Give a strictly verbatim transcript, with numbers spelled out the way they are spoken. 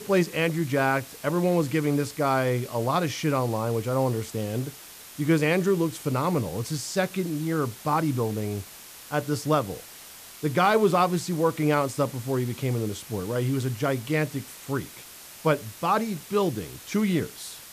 plays Andrew Jacked. Everyone was giving this guy a lot of shit online, which I don't understand, because Andrew looks phenomenal. It's his second year of bodybuilding at this level. The guy was obviously working out and stuff before he became into the sport, right? He was a gigantic freak. But bodybuilding, two years,